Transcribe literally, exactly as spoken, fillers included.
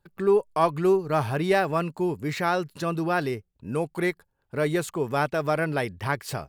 बाक्लो, अग्लो र हरिया वनको विशाल चँदुवाले नोक्रेक र यसको वातावरणलाई ढाक्छ।